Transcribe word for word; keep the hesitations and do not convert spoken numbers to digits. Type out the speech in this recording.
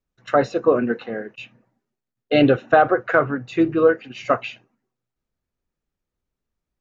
tricycle undercarriage, and of fabric-covered tubular construction.